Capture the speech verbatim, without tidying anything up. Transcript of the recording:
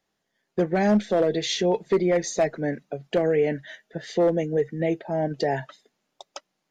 The round followed a short video segment of Dorian performing with Napalm Death.